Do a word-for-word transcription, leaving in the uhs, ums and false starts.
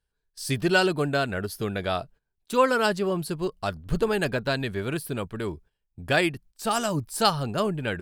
శిథిలాల గుండా నడుస్తుండగా చోళ రాజవంశపు అద్భుతమైన గతాన్ని వివరిస్తున్నప్పుడు గైడ్ చాలా ఉత్సాహంగా ఉండినాడు.